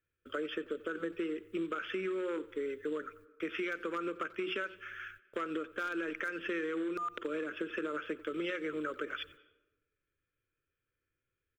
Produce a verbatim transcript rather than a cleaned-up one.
Me parece totalmente invasivo que, que bueno, que siga tomando pastillas cuando está al alcance de uno poder hacerse la vasectomía, que es una operación.